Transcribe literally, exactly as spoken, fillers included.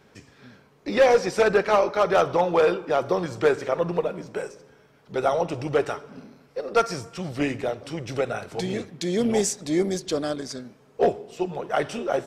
Yes, he said the Kayode has done well. He has done his best. He cannot do more than his best. But I want to do better. You know, that is too vague and too juvenile for do me. You, do you, you miss know? Do you miss journalism? Oh, so much. I, too, I